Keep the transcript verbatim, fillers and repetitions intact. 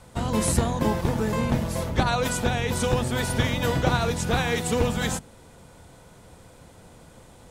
Gailiņš teica uz vistiņu, Gailiņš teica uz vistiņu.